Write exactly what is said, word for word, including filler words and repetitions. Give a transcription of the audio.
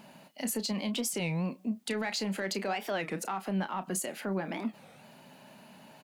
It's such an interesting direction for it to go. I feel like it's often the opposite for women.